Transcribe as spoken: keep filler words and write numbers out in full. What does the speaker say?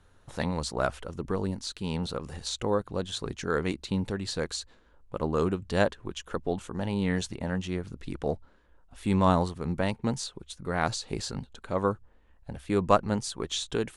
Nothing was left of the brilliant schemes of the historic legislature of eighteen thirty-six, but a load of debt which crippled for many years the energy of the people, a few miles of embankments which the grass hastened to cover, and a few abutments which stood